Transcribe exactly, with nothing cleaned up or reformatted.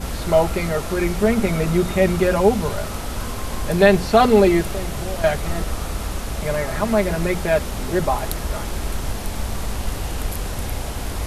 smoking or quitting drinking, that you can get over it. And then suddenly you think, boy, I can't, you know, how am I going to make that ribeye?